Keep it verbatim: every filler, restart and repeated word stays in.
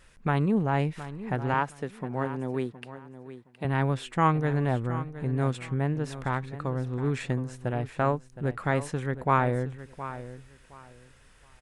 My new life had lasted for more than a week, and I was stronger than ever in those tremendous practical resolutions that I felt the crisis required.